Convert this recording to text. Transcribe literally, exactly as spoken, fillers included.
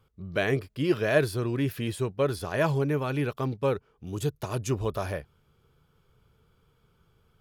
Bank کی غیر ضروری فیسوں پر ضائع ہونے والی رقم پر مجھے تعجب ہوتا ہے۔